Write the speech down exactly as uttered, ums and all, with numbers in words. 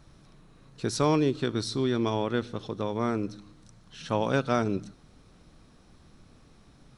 کسانی که به سوی معارف خداوند شائقند